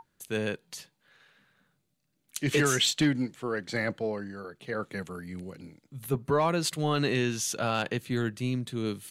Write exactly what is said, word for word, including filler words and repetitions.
that if you're a student, for example, or you're a caregiver, you wouldn't. The broadest one is uh, if you're deemed to have